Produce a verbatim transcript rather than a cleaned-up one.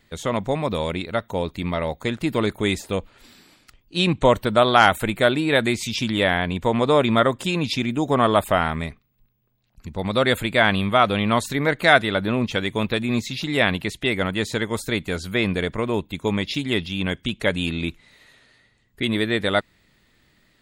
Sono pomodori raccolti in Marocco. Il titolo è questo: import dall'Africa, l'ira dei siciliani, i pomodori marocchini ci riducono alla fame. I pomodori africani invadono i nostri mercati e la denuncia dei contadini siciliani che spiegano di essere costretti a svendere prodotti come ciliegino e piccadilli. Quindi vedete la